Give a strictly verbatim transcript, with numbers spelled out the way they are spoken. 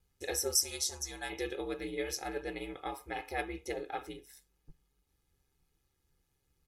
associations united over the years under the name of Maccabi Tel Aviv.